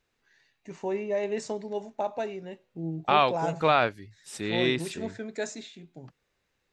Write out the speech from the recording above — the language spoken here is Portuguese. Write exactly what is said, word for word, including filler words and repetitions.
que foi a eleição do novo Papa aí, né? O Ah, o Conclave. Conclave. Foi Sei, o último sei. filme que assisti, pô.